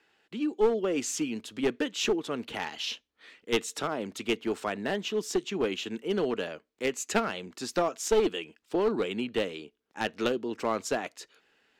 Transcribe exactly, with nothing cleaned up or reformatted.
Do you always seem to be a bit short on cash? It's time to get your financial situation in order. It's time to start saving for a rainy day. At Global Transact,